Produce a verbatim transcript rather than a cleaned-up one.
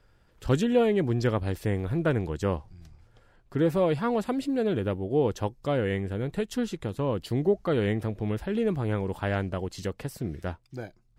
저질 여행에 문제가 발생한다는 거죠. 음. 그래서 향후 삼십 년을 내다보고 저가 여행사는 퇴출시켜서 중고가 여행 상품을 살리는 방향으로 가야 한다고 지적했습니다. 네.